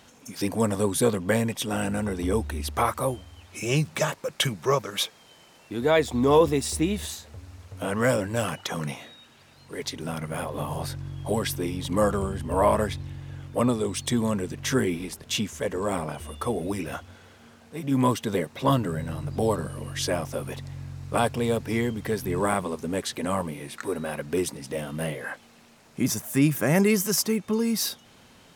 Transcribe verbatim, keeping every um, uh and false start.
You think one of those other bandits lying under the oak is Paco? He ain't got but two brothers. You guys know these thieves? I'd rather not, Tony. Wretched lot of outlaws. Horse thieves, murderers, marauders. One of those two under the tree is the Chief Federale for Coahuila. They do most of their plundering on the border or south of it. Likely up here because the arrival of the Mexican army has put him out of business down there. He's a thief and he's the state police?